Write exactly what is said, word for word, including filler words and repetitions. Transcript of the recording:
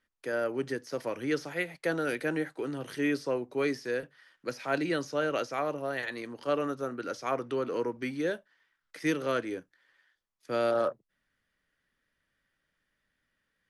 كوجهة سفر. هي صحيح كان كانوا يحكوا إنها رخيصة وكويسة، بس حاليًا صايرة أسعارها يعني مقارنةً بالأسعار الدول الأوروبية كثير غالية. ف